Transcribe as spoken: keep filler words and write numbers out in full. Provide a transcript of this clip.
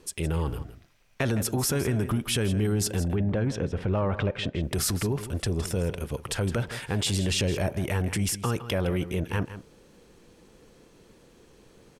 in Arnhem. Ellen's also in the group show Mirrors and Windows at the Falara Collection in Dusseldorf until the third of October, and she's in a show at the Andries Ike Gallery in Amsterdam.